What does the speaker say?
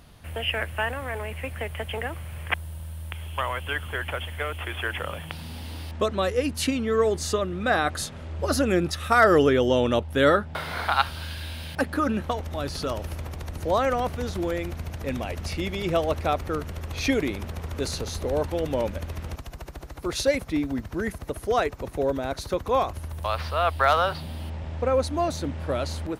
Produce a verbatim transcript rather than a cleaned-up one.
The short final, runway three, clear touch and go. Runway three, clear touch and go, two zero Charlie. But my eighteen-year-old son Max wasn't entirely alone up there. I couldn't help myself, flying off his wing in my T V helicopter, shooting this historical moment. For safety, we briefed the flight before Max took off. What's up, brothers? But I was most impressed with